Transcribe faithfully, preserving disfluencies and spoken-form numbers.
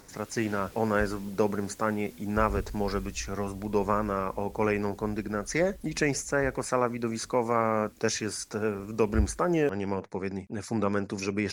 administracyjna, ona jest w dobrym stanie i nawet może być rozbudowana o kolejną kondygnację. I część C jako sala widowiskowa też jest w dobrym stanie, a nie ma odpowiednich fundamentów, żeby jeszcze